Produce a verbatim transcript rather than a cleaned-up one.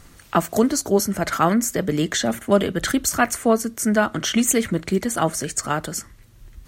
Aufgrund des großen Vertrauens der Belegschaft wurde er Betriebsratsvorsitzender und schließlich Mitglied des Aufsichtsrates.